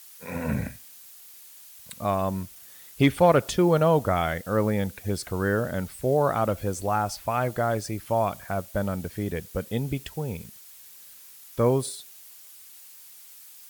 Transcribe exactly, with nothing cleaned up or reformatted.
Mm. Um, he fought a two and oh guy early in his career, and four out of his last five guys he fought have been undefeated. But in between, those